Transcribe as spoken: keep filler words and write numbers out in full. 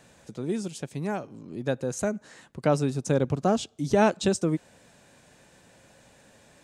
Телевізор, вся фігня, йде Т С Н, показують оцей репортаж. І я чисто